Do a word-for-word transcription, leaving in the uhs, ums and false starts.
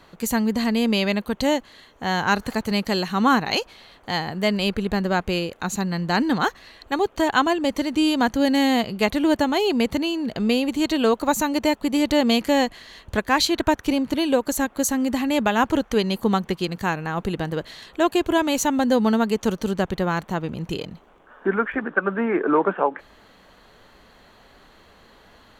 ඔකේ සංවිධානයේ මේ වෙනකොට අර්ථකථනය කළා හමාරයි. දැන් ඒ පිළිබඳව අපේ අසන්නන් දන්නවා. නමුත් අමල් මෙතනදී මතුවෙන ගැටලුව තමයි මෙතනින් මේ විදිහට ලෝක වසංගතයක් විදිහට මේක ප්‍රකාශයටපත් කිරීම තුළින් ලෝක සාක්ෂි සංවිධානයේ බලාපොරොත්තු වෙන්නේ කුමක්ද කියන කාරණාව පිළිබඳව. ලෝකේ පුරා මේ සම්බන්ධව මොන වගේ තොරතුරුද අපිට වාර්තා වෙමින් තියෙන්නේ? සිලුක්ෂි මෙතනදී ලෝක සෞඛ්‍ය